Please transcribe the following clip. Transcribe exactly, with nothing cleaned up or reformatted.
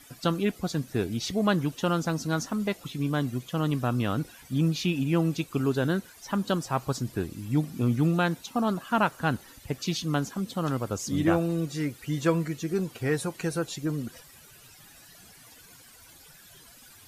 사 점 일 퍼센트, 이 십오만 육천 원 상승한 삼백구십이만 육천 원인 반면 임시 일용직 근로자는 삼 점 사 퍼센트, 육만 천 원 하락한 백칠십만 삼천 원을 받았습니다. 일용직, 비정규직은 계속해서 지금